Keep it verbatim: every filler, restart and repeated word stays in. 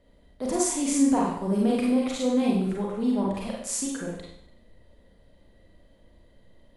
Let us hasten back while they may connect your name with what we want kept secret.